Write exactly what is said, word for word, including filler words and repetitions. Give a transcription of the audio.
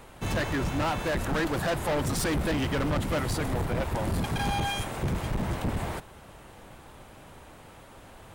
Tech is not that great with headphones. The same thing, you get a much better signal with the headphones.